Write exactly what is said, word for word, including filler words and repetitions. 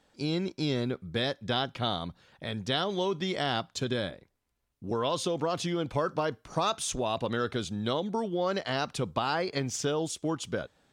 in in bet dot com and download the app today. We're also brought to you in part by PropSwap, America's number one app to buy and sell sports bet.